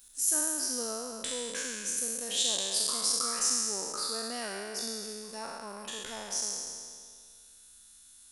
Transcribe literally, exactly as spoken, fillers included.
Sun's low, distant their shadows across the grassy walks where Mary was moving without bonnet or parasol.